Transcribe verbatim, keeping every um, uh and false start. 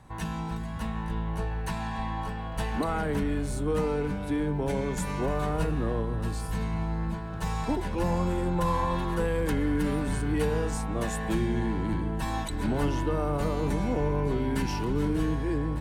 ma izvrtimo stvarnost, uklonimo neizvjesnosti. Možda voliš li